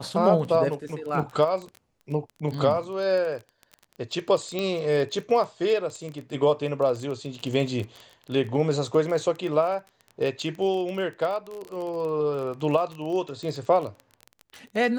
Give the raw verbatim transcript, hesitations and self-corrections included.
um ah, monte, tá. deve no, ter, sei no, lá. No caso, no, no hum. caso é, é tipo assim, é tipo uma feira, assim, que igual tem no Brasil, assim, de que vende legumes, essas coisas, mas só que lá é tipo um mercado uh, do lado do outro, assim, você fala? É,